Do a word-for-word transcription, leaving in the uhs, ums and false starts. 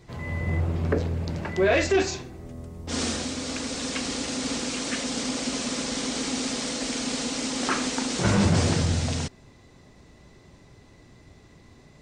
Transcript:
Wer ist es?